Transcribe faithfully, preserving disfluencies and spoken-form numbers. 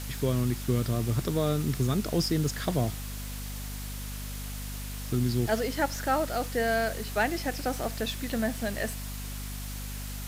ich vorher noch nichts gehört habe. Hat aber ein interessant aussehendes Cover. Irgendwie so. Also ich habe Scout auf der, ich meine, ich hätte das auf der Spielemesse in Essen